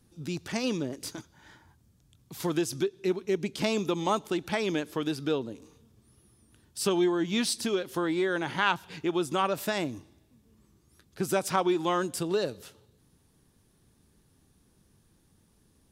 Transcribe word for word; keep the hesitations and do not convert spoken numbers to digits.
the payment for this, it, it became the monthly payment for this building. So we were used to it for a year and a half. It was not a thing because that's how we learned to live.